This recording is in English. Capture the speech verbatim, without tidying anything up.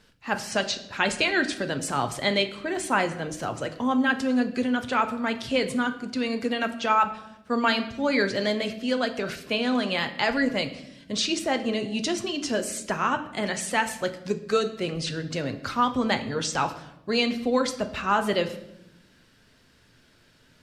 have such high standards for themselves, and they criticize themselves like, oh, I'm not doing a good enough job for my kids, not doing a good enough job for my employers. And then they feel like they're failing at everything. And she said, you know, you just need to stop and assess like the good things you're doing, compliment yourself, reinforce the positive